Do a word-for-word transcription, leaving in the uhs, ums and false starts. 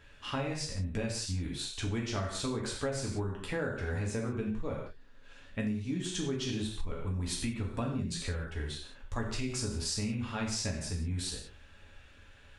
highest and best use to which our so expressive word character has ever been put, and the use to which it is put when we speak of Bunyan's characters partakes of the same high sense and usage.